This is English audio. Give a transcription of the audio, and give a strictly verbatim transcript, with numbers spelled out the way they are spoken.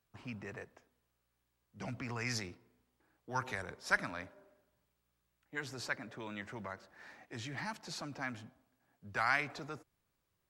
He did it. Don't be lazy. Work at it. Secondly, here's the second tool in your toolbox, is you have to sometimes die to the